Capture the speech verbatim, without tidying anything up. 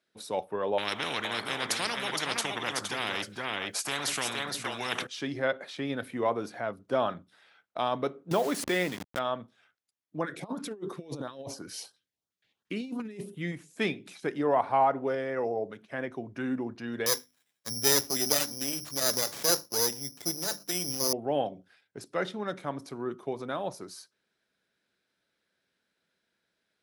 software reliability. Like, and kind of what we're going to talk about today, today stems from the work she ha she and a few others have done. Um, but notwithstanding, um, when it comes to root cause analysis, even if you think that you're a hardware or mechanical dude or dudette, and therefore you don't need to know about software, you could not be more wrong, especially when it comes to root cause analysis.